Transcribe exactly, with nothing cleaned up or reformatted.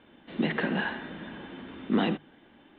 Mikola, my